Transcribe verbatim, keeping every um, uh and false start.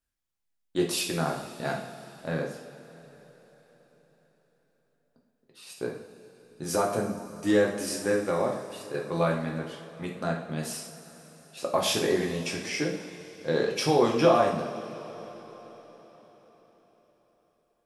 Yetişkin hali yani. Evet. İşte zaten diğer dizileri de var. İşte Bly Manor, Midnight Mass, işte Aşırı Evinin Çöküşü. Ee, çoğu oyuncu aynı.